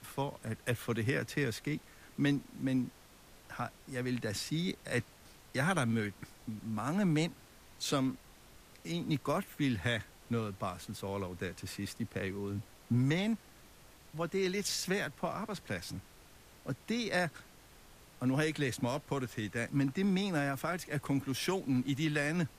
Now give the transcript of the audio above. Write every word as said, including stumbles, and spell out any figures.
for at, at få det her til at ske. Men, men har, jeg vil da sige, at jeg har da mødt mange mænd, som egentlig godt vil have noget barselsorlov der til sidst i perioden, men hvor det er lidt svært på arbejdspladsen. Og det er, og nu har jeg ikke læst mig op på det til i dag, men det mener jeg faktisk er konklusionen i de lande,